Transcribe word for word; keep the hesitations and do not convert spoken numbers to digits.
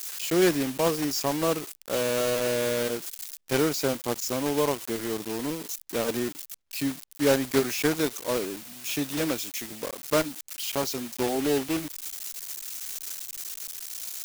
şöyle diyeyim, bazı insanlar ee, terör sempatizanı olarak görüyordu onu. Yani ki yani görüşleri de bir şey diyemezsin çünkü ben şahsen doğulu olduğum